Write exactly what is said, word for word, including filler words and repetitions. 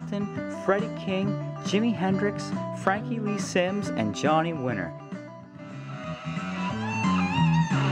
Freddie King, Jimi Hendrix, Frankie Lee Sims, and Johnny Winter.